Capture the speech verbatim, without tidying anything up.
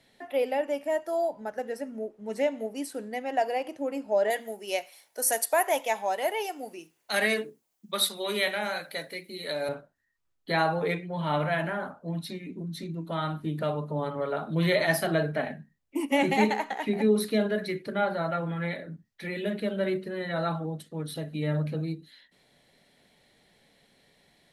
Trailer देखा है तो मतलब जैसे मु, मुझे मूवी सुनने में लग रहा है कि थोड़ी हॉरर मूवी है। तो सच बात है क्या, हॉरर है ये मूवी? अरे बस वही है ना, कहते कि अ, क्या वो एक मुहावरा है ना, ऊंची ऊंची दुकान फीका पकवान वाला, मुझे ऐसा लगता है। क्योंकि क्योंकि उसके अंदर जितना ज्यादा उन्होंने ट्रेलर के अंदर इतने ज्यादा होच पोच सा किया है, मतलब कि